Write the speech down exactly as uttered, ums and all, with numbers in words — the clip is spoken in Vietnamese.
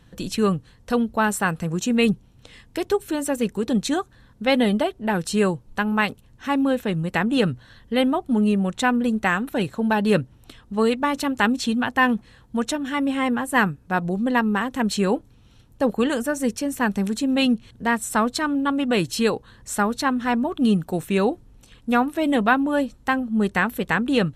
thị trường thông qua sàn Thành phố Hồ Chí Minh. Kết thúc phiên giao dịch cuối tuần trước, vê en Index đảo chiều tăng mạnh hai mươi phẩy mười tám điểm lên mốc một nghìn một trăm lẻ tám phẩy không ba điểm với ba trăm tám mươi chín mã tăng, một trăm hai mươi hai mã giảm và bốn mươi lăm mã tham chiếu. Tổng khối lượng giao dịch trên sàn Thành phố Hồ Chí Minh đạt sáu trăm năm mươi bảy triệu sáu trăm hai mươi mốt nghìn cổ phiếu. Nhóm vê en ba mươi tăng mười tám phẩy tám điểm